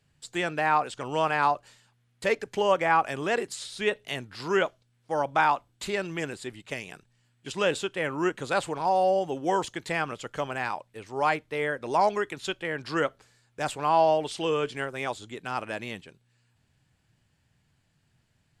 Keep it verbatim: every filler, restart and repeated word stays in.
thinned out. It's going to run out. Take the plug out and let it sit and drip for about ten minutes if you can. Just let it sit there and drip, because that's when all the worst contaminants are coming out. It's right there. The longer it can sit there and drip, that's when all the sludge and everything else is getting out of that engine.